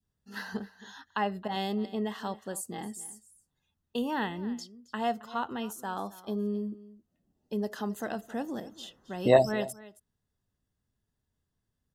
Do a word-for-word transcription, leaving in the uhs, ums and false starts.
I've been in the helplessness, and I have caught myself in in the comfort of privilege, right? Yeah. Where it's